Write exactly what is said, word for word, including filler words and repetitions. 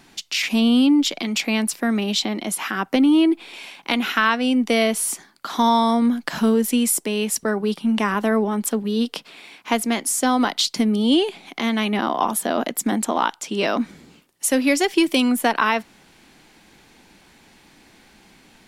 change and transformation is happening, and having this calm, cozy space where we can gather once a week has meant so much to me, and I know also it's meant a lot to you. So here's a few things that I've